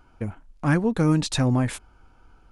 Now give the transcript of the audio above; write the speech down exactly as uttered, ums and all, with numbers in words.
I will go and tell my f